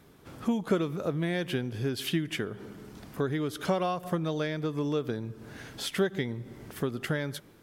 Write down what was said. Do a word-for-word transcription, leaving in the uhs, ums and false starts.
Who could have imagined his future? For he was cut off from the land of the living, stricken for the transgression.